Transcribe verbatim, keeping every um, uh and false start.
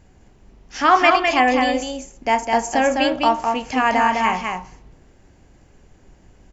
How many, How many calories, calories does a serving, serving of fritada have? have?